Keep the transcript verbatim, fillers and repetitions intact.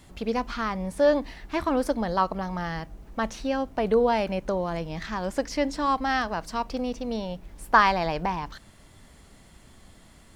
พิพิธภัณฑ์ซึ่งให้ความรู้สึกเหมือนเรากำลังมามาเที่ยวไปด้วยในตัวอะไรอย่างเงี้ยค่ะรู้สึกชื่นชอบมากแบบชอบที่นี่ที่มีสไตล์หลายๆแบบ